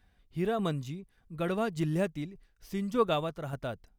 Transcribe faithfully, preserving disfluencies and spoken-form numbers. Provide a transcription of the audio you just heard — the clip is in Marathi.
हीरामनजी गढवा जिल्ह्यातील सिंजो गावात राहतात.